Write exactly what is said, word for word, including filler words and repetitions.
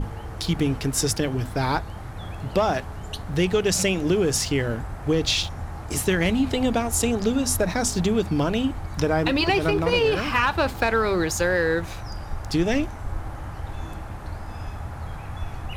keeping consistent with that. But they go to Saint Louis here, which, is there anything about Saint Louis that has to do with money that I'm I mean, I think they have a Federal Reserve. Do they?